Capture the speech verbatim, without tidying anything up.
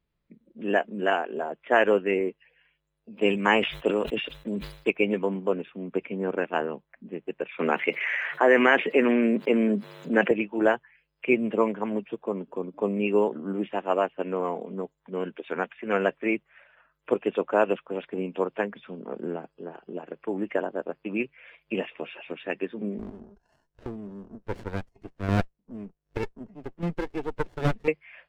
la, la, la Charo de del maestro es un pequeño bombón, es un pequeño regalo de este personaje. Además, en, un, en una película que entronca mucho con, con conmigo, Luisa Gabaza, no, no, no el personaje, sino la actriz, porque toca dos cosas que me importan, que son la, la, la República, la Guerra Civil y las fosas. O sea, que es un, un personaje, un, un precioso personaje